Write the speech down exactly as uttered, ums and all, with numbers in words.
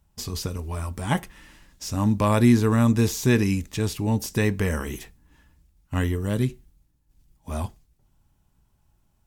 also said a while back, some bodies around this city just won't stay buried. Are you ready? Well,